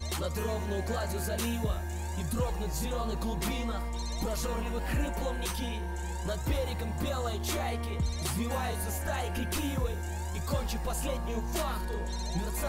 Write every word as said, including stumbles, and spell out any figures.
Над ровной гладью залива и дрогнут в зеленых глубинах прожорливых рыб плавники. Над берегом белые чайки взвиваются стайкой кривой, и кончив последнюю вахту, мерцает